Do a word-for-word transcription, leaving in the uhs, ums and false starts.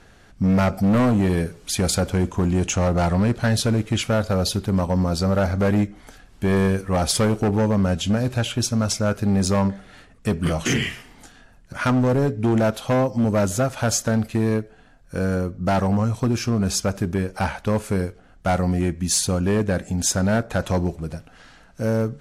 مبنای سیاست‌های کلی چهار برنامه پنج ساله کشور توسط مقام معظم رهبری به رؤسای قوا و مجمع تشخیص مصلحت نظام ابلاغ شد. همواره دولت‌ها موظف هستند که برنامه‌های خودشون رو نسبت به اهداف برنامه بیست ساله در این سند تطابق بدن.